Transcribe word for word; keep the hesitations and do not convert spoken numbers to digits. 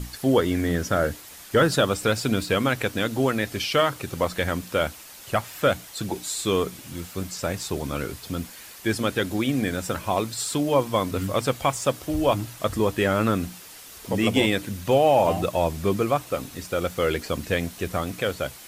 två in i så här. Jag är så jävla stressad nu så jag märker att när jag går ner till köket och bara ska hämta kaffe så, så du får inte säga sånar ut, men det är som att jag går in i nästan halvsovande. Mm. Alltså jag passar på mm. att låta hjärnan ligga i ett bad ja. av bubbelvatten istället för liksom tänka tankar och så här.